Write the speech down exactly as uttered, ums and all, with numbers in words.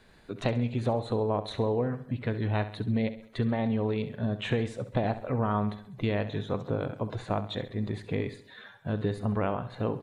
The technique is also a lot slower because you have to ma to manually uh, trace a path around the edges of the of the subject, in this case uh, this umbrella. So